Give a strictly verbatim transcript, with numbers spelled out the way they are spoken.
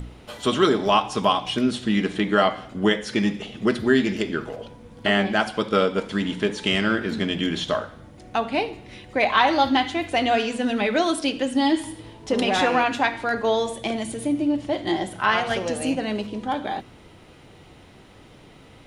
So it's really lots of options for you to figure out what's gonna, what's, where you're gonna hit your goal. And that's what the, the three D Fit Scanner is gonna do to start. Okay, great. I love metrics. I know I use them in my real estate business to make right. sure we're on track for our goals. And it's the same thing with fitness. I Absolutely. like to see that I'm making progress.